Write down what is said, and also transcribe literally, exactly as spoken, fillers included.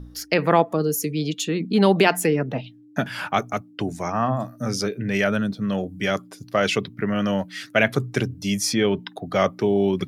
Европа да се види, че и на обяд се яде. А, а това за неяденето на обяд, това е, защото примерно това е някаква традиция от когато, да